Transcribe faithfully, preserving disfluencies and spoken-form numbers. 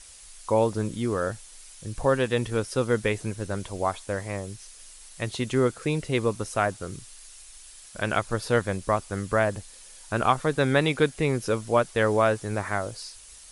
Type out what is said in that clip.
gold and ewer, and poured it into a silver basin for them to wash their hands. And she drew a clean table beside them. An upper servant brought them bread, and offered them many good things of what there was in the house.